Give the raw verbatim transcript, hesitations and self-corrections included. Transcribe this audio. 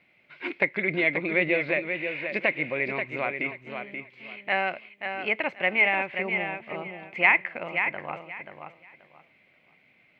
Tak ľudí, ako on vedel, že, že takí boli, no, zlatí. zlatí. Uh, uh, je teraz premiéra filmu uh, Ciak, uh, teda vlastne, teda vlastne.